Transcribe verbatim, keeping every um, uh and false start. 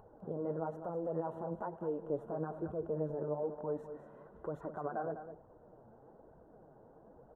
y en el bastón de la santa que, que está en África y que desde luego pues, pues acabará de